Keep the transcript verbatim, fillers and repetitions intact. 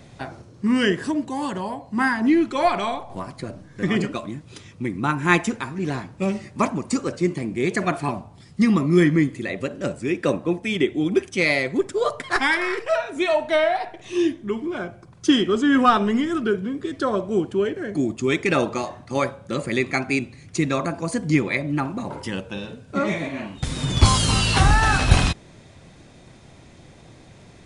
À, người không có ở đó mà như có ở đó. Quá chuẩn. Để nói cho cậu nhé. Mình mang hai chiếc áo đi làm, ừ. vắt một chiếc ở trên thành ghế trong văn phòng, nhưng mà người mình thì lại vẫn ở dưới cổng công ty để uống nước chè, hút thuốc. Hay, diệu kế. Đúng là chỉ có Duy Hoàn mới nghĩ được những cái trò củ chuối này. Củ chuối cái đầu cậu. Thôi, tớ phải lên căng tin. Trên đó đang có rất nhiều em nóng bỏng chờ tớ. Ừ.